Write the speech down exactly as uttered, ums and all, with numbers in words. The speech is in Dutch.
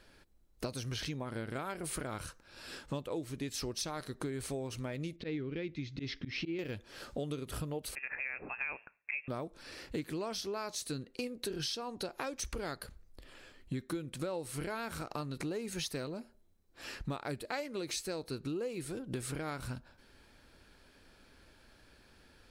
Dat is misschien maar een rare vraag, want over dit soort zaken kun je volgens mij niet theoretisch discussiëren onder het genot. Nou, ik las laatst een interessante uitspraak. Je kunt wel vragen aan het leven stellen, maar uiteindelijk stelt het leven de vragen.